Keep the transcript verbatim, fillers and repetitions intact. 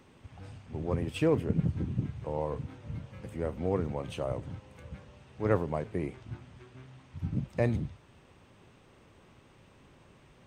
with one of your children, or if you have more than one child, whatever it might be. And